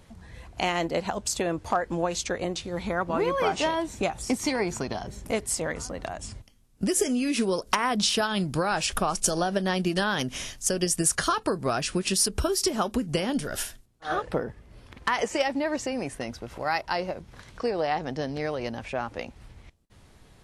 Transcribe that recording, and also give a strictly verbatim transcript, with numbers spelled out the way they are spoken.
And it helps to impart moisture into your hair while really you brush it. Really does? Yes. It seriously does? It seriously does. This unusual Add Shine brush costs eleven ninety-nine. So does this copper brush, which is supposed to help with dandruff. Copper? I, see, I've never seen these things before. I, I have, clearly, I haven't done nearly enough shopping.